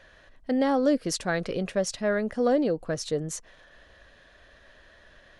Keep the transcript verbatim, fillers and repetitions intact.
And now Luke is trying to interest her in colonial questions.